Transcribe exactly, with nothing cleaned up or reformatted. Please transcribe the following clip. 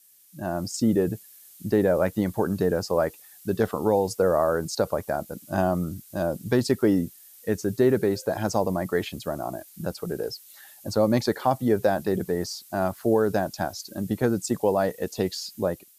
um, seeded data, like the important data. So like the different roles there are and stuff like that. But um, uh, basically, it's a database that has all the migrations run on it. That's what it is. And so it makes a copy of that database uh, for that test. And because it's SQLite, it takes like